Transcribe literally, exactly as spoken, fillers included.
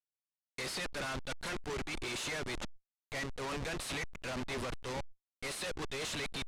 ਇਸੇ ਤਰ੍ਹਾਂ ਦੱਖਣ ਪੂਰਬੀ ਏਸ਼ੀਆ ਵਿੱਚ ਕੈਂਟੋਨਗਨ ਸਲਿਟ ਡਰਮ ਦੀ ਵਰਤੋਂ ਇਸੇ ਉਦੇਸ਼ ਲਈ ਕੀਤੀ